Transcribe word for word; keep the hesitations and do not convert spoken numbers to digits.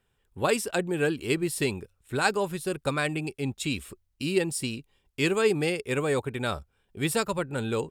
Vice admiral ఎ.బి. Singh, flag officer commanding in chief E N C, ఇరవై మే ఇరవై ఒకటిన విశాఖపట్నంలో